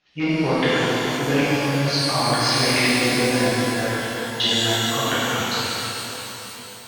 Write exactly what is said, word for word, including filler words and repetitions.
In Portugal, the evenings are slightly bigger than the German counterparts.